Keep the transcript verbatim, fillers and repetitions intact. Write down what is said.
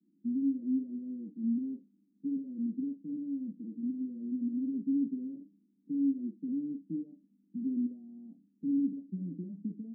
debe haber hablado con vos fuera de micrófono, por llamarlo de alguna manera, y tiene que ver con la diferencia de la comunicación clásica